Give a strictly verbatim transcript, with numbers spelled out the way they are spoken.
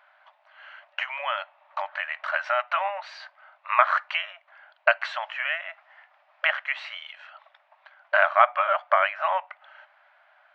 Du moins quand elle est très intense, marquée, accentuée, percussive. Un rappeur, par exemple,